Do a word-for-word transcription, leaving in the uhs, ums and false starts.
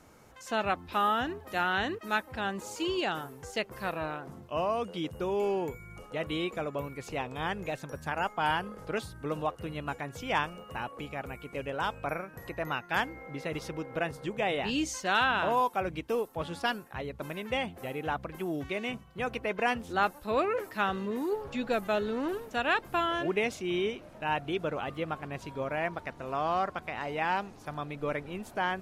sarapan dan makan siang sekarang. Oh gitu. Jadi kalau bangun kesiangan gak sempet sarapan, terus belum waktunya makan siang, tapi karena kita udah lapar, kita makan, bisa disebut brunch juga ya? Bisa. Oh kalau gitu, Po Susan, ayo temenin deh. Jadi lapar juga nih. Yuk kita brunch. Lapar? Kamu juga belum sarapan? Udah sih. Tadi baru aja makan nasi goreng pakai telur, pakai ayam, sama mie goreng instan.